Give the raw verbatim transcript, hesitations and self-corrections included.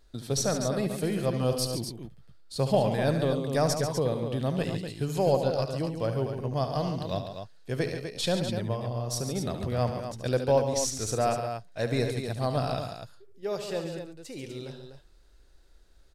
För sen när ni fyra möts upp så har ni ändå en ganska skön dynamik. Hur var det att jobba ihop med de här andra? Jag vet, kände ni bara sen innan programmet? Eller bara visste sådär, jag vet vilken han är? Jag kände till